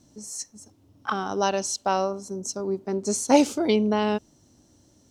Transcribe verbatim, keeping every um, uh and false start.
Uh, a lot of spells, and so we've been deciphering them.